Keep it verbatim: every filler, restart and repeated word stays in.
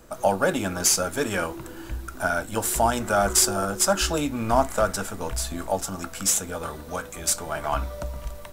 already in this uh, video, uh, you'll find that uh, it's actually not that difficult to ultimately piece together what is going on.